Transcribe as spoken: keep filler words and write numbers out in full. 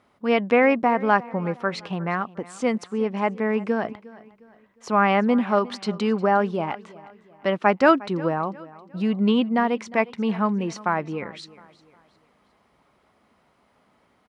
We had very bad luck when we first came out, but since we have had very good. So I am in hopes to do well yet. But if I don't do well, you need not expect me home these five years.